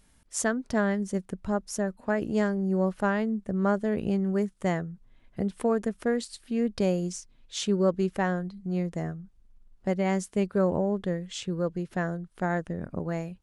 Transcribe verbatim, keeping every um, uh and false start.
Sometimes, if the pups are quite young, you will find the mother in with them, and for the first few days she will be found near them. But as they grow older, she will be found farther away.